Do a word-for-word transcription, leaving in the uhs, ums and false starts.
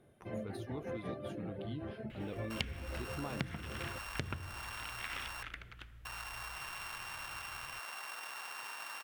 Professur für Soziologie an der Universität Mainz inne.